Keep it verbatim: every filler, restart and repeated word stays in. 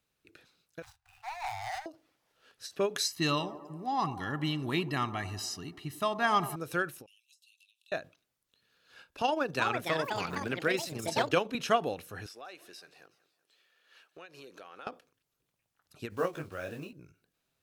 Paul spoke still longer, being weighed down by his sleep. He fell down from the third floor. He was taken dead. Paul went down and fell upon him, and embracing him said, "Don't be troubled, for his life is in him." When he had gone up, he had broken bread and eaten.